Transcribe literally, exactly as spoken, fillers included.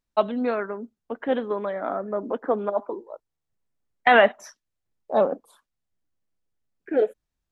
Ya bilmiyorum. Bakarız ona ya. Na- Bakalım ne yapalım. Evet. Evet. Bakarız.